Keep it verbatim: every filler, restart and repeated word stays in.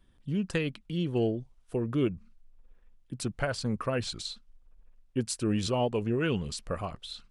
You take evil for good. It's a passing crisis. It's the result of your illness, perhaps.